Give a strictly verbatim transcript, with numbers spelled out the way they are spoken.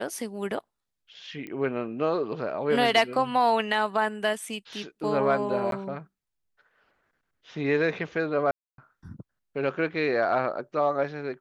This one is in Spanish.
¿Seguro? Sí, bueno, no, o sea, No obviamente era no. como una banda así Es una banda, tipo... ajá. Sí, era el jefe de una banda, pero creo que a- actuaban a veces de